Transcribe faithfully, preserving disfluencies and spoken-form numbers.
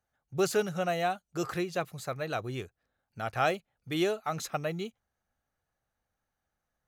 बोसोन होनाया गोख्रै जाफुंसारनाय लाबोयो, नाथाय बेयो आं सान्नायनि